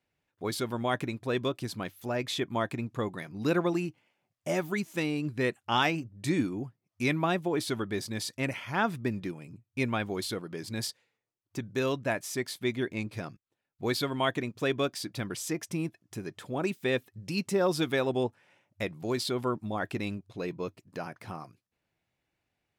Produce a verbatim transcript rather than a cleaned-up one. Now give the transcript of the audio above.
VoiceOver Marketing Playbook is my flagship marketing program. Literally everything that I do in my voiceover business and have been doing in my voiceover business to build that six-figure income. VoiceOver Marketing Playbook, September sixteenth to the twenty-fifth. Details available at voiceover marketing playbook dot com.